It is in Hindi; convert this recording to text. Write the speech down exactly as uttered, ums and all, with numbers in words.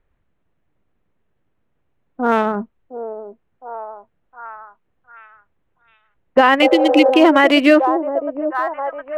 हाँ। हम्म, हाँ, हाँ, हाँ, हाँ। गाने तो मतलब कि गाने तो हमारी मतलब जो कि हमारी जो